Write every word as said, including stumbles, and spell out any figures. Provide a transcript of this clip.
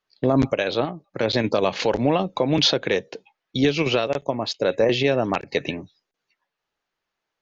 L'empresa presenta la fórmula com un secret i és usada com a estratègia de màrqueting.